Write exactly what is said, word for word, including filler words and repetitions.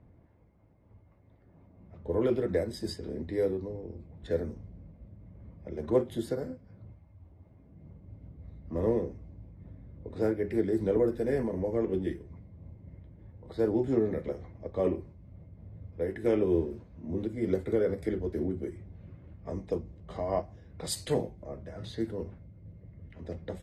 కుర్రోళ్ళు ఇద్దరు డ్యాన్స్ చేశారు, ఎన్టీఆర్ను చరణ్. లెగ్ వర్క్ చూసారా? మనం ఒకసారి గట్టిగా లేచి నిలబడితేనే మన మోకాళ్ళు పనిచేయవు. ఒకసారి ఊపి చూడండి అట్లా, ఆ కాలు రైట్ కాలు ముందుకి, లెఫ్ట్ కాలు వెనక్కి వెళ్ళిపోతాయి ఊపిపోయి. అంత కా కష్టం ఆ డ్యాన్స్ చేయటం, అంత టఫ్.